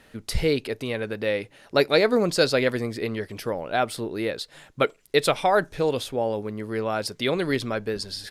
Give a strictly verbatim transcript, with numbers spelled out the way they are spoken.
take at the end of the day. Like like everyone says, like everything's in your control. It absolutely is. But it's a hard pill to swallow when you realize that the only reason my business is